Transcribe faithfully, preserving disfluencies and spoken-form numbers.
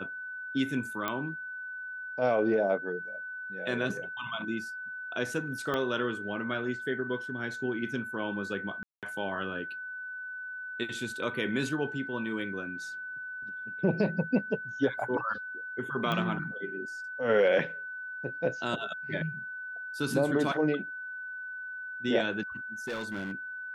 Ethan Frome. Oh yeah, I've heard that. Yeah, and that's yeah. one of my least. I said The Scarlet Letter was one of my least favorite books from high school. Ethan Frome was like my, by far like. It's just okay. Miserable people in New England. yeah, for, for about a hundred pages. All right. uh, okay. So since Number we're talking twenty... the yeah. uh, the salesman,